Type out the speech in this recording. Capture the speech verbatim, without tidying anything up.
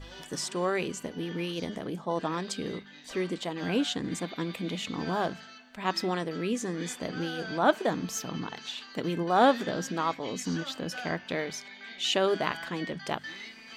the stories that we read and that we hold on to through the generations of unconditional love. Perhaps one of the reasons that we love them so much, that we love those novels in which those characters show that kind of depth.